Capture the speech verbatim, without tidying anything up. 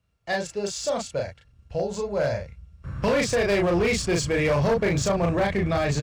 as the suspect pulls away. Police say they released this video hoping someone recognizes